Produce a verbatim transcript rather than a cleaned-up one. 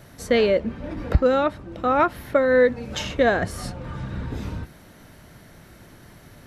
Say it. Puff, Pufferchus.